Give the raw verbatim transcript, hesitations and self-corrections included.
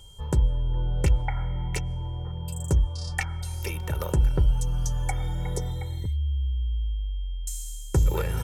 Vida loca. Bueno.